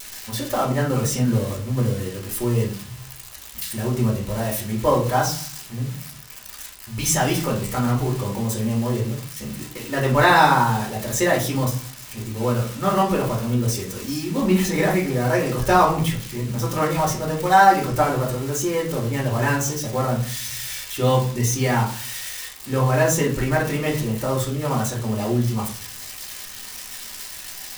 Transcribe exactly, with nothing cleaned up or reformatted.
Como yo estaba mirando recién los números de lo que fue la última temporada de Filmy Podcast, ¿sí? vis a vis con el Standard and Poor's, con cómo se venían moviendo. ¿Sí? La temporada, la tercera, dijimos que tipo, bueno, no rompe los cuatro mil doscientos. Y vos mirás ese gráfico y la verdad que le costaba mucho. ¿Sí? Nosotros veníamos haciendo temporada, le costaban los cuatro mil doscientos, venían los balances, ¿se acuerdan? Yo decía, los balances del primer trimestre en Estados Unidos van a ser como la última